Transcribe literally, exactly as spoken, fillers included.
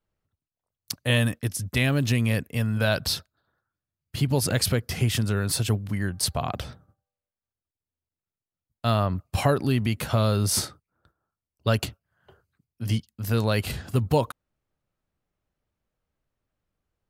And it's damaging it in that people's expectations are in such a weird spot. Um, partly because like the, the, like the book